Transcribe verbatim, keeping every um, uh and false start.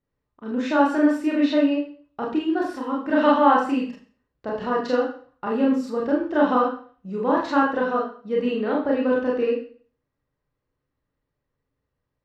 अनुशासनस्य विषये अतीव साग्रहः आसीत्, तथा च अयं स्वतन्त्रः युवा छात्रः यदि न परिवर्तते।